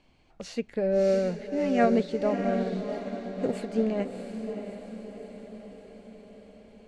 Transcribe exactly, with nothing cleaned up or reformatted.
Als ik, uh, ja, ja, dat je dan uh, heel veel dingen